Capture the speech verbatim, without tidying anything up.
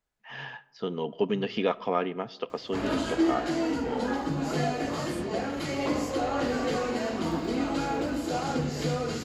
そのゴミの日が変わりますとか、そういうのとか、